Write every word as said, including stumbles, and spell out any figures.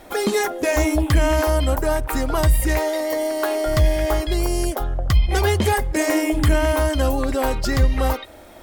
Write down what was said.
Minha tem cano do Timasieni. Não me tem cano do Jima.